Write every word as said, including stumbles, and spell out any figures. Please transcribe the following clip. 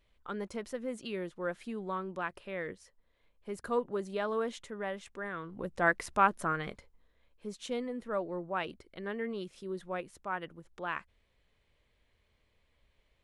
On the tips of his ears were a few long black hairs. His coat was yellowish to reddish-brown, with dark spots on it. His chin and throat were white, and underneath he was white spotted with black.